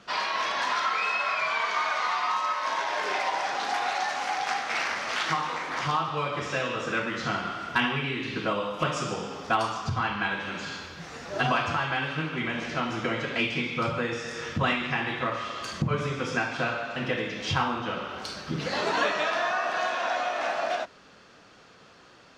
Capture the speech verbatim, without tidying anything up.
Hard work assailed us at every turn, and we needed to develop flexible, balanced time management. And by time management, we meant in terms of going to eighteenth birthdays, playing Candy Crush, posing for Snapchat, and getting to Challenger.